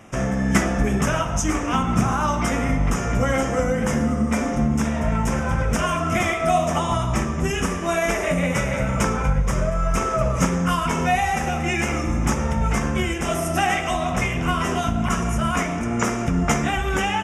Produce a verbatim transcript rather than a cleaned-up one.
Without you, I'm pouting. Where were you? I can't go on this way. I'm beg of you, either stay or get out of my sight. And let